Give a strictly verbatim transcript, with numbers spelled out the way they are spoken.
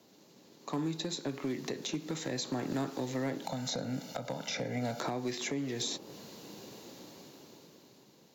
Commuters agreed that cheaper fares might not override concern about sharing a car with strangers.